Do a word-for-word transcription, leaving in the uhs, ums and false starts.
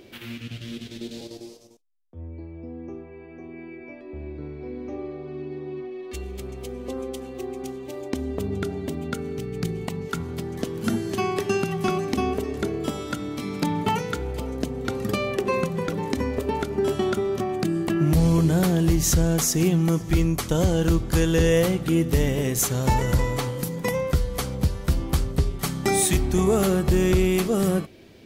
Mona Lisa same पिंतारु कलेगे देसा सितुवाद एवा